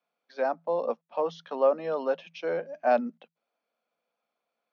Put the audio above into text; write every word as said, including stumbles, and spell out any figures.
Example of post-colonial literature and